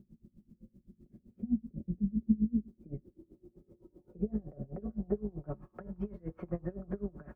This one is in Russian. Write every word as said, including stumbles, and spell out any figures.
Счастье — это быть вместе, рядом, друг с другом, поддерживать себя друг друга.